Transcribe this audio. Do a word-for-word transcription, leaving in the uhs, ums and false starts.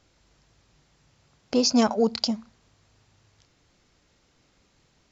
песня утки